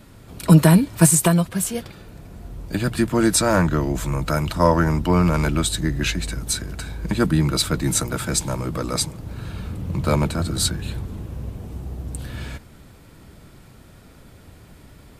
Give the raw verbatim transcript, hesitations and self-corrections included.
Und dann? Was ist dann noch passiert? Ich habe die Polizei angerufen und einem traurigen Bullen eine lustige Geschichte erzählt. Ich habe ihm das Verdienst an der Festnahme überlassen. Und damit hat es sich.